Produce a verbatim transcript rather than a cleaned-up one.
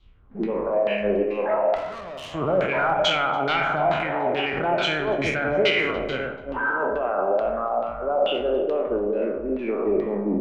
Lascia, lascia anche delle tracce di distanziamento. Lascia delle cose del figlio che